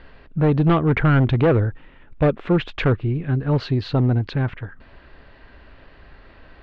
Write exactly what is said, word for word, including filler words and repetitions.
They did not return together, but first Turkey and Elsie some minutes after.